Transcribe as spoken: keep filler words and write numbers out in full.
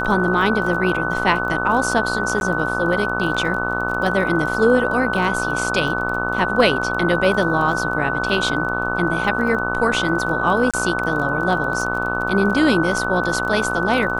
upon the mind of the reader the fact that all substances of a fluidic nature, whether in the fluid or gaseous state, have weight and obey the laws of gravitation, and the heavier portions will always seek the lower levels, and in doing this will displace the lighter